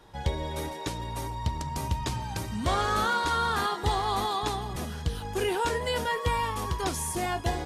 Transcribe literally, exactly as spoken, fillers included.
Мамо, пригорни мене до себе.